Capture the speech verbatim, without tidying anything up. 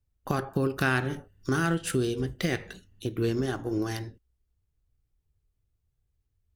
Kot pol kare maro cwer matek i dwe me abungwen.